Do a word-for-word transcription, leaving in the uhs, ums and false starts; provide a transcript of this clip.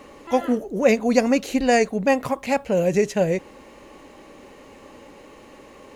ก็กูกูเองกูยังไม่คิดเลยกูแม่งแค่เผลอเฉยๆ